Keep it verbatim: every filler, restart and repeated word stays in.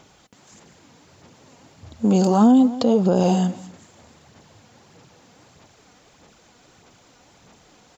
билайн тв